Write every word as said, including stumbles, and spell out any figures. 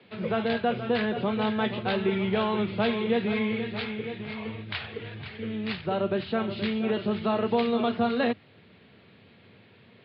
زده دست تو نمک علیان سیدی، ضرب شمشیر تو ضرب المثل